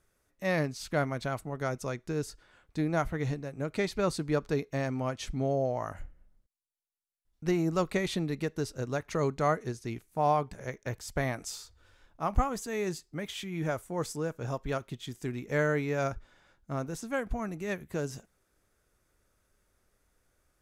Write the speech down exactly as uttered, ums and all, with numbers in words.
And subscribe to my channel for more guides like this. Do not forget to hit that notification bell so you'll be updated and much more. The location to get this electro dart is the Fogged Expanse. I'll probably say is make sure you have Force Lift to help you out, get you through the area. Uh, this is very important to get because